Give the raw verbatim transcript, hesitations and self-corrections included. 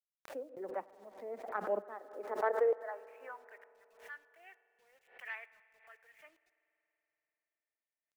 que lo que hacemos es aportar esa parte de tradición que